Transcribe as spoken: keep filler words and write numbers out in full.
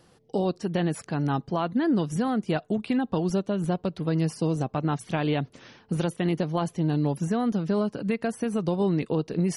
Од денеска на пладне, Нов Зеланд ја укина паузата за патување со Западна Австралија. Здравствените власти на Нов Зеланд велат дека се задоволни од низ